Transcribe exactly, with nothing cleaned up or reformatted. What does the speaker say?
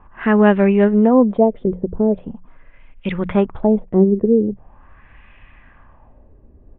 However, you have no objection to the party. It will take place as agreed.